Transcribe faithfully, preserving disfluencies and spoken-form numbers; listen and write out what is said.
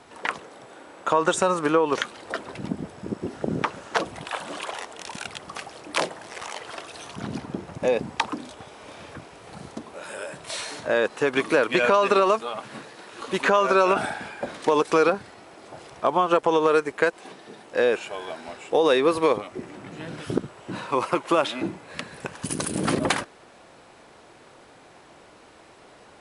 Kaldırsanız bile olur. Evet. Evet. Evet, tebrikler. Bir kaldıralım. Bir kaldıralım balıkları. Aman rapalılara dikkat. Evet. Olayımız bu. Balıklar.